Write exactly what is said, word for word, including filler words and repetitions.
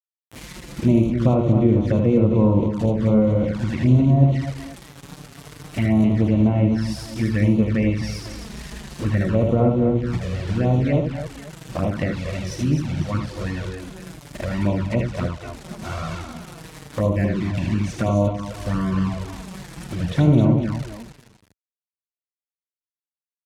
Many cloud computers available over the internet and with a nice user interface within a web browser without yet, but that you can see and works with a remote desktop uh, program that you can install from the terminal.